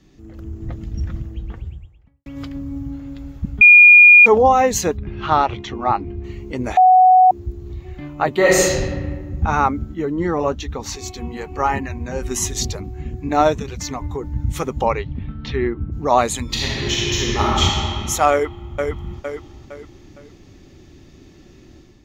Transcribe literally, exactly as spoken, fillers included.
So why is it harder to run in the I guess um, your neurological system, your brain and nervous system know that it's not good for the body to rise in temperature too much. So, oh, oh,